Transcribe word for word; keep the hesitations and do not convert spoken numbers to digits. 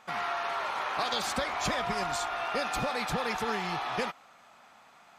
are the state champions in twenty twenty-three. In